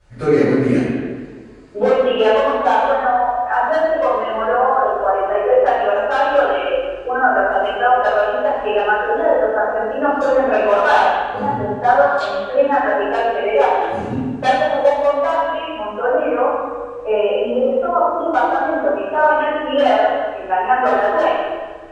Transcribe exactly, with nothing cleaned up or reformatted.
Victoria, buen día. Buen día, ¿cómo estás? Bueno, ayer se conmemoró el cuarenta y tres aniversario de uno de los atentados terroristas que la mayoría de los argentinos suelen recordar, un atentado en plena capital federal. Tal como vos contaste, Montonero eh, ingresó a un departamento que estaba en alquiler, engañando a la red.